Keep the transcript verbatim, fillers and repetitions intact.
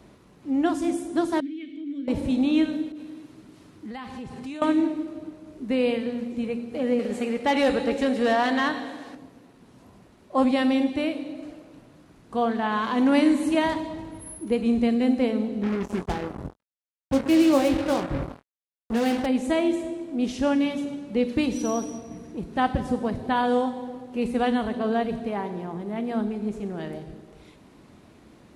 No, sé, no sabría cómo definir la gestión del, direct, del secretario de Protección Ciudadana, obviamente con la anuencia del intendente municipal. ¿Por qué digo esto? noventa y seis millones de pesos está presupuestado que se van a recaudar este año, en el año dos mil diecinueve.